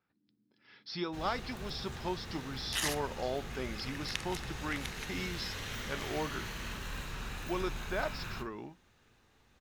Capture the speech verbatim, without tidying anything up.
See, Elijah was supposed to restore all things. He was supposed to bring peace and order. Well, if that's true,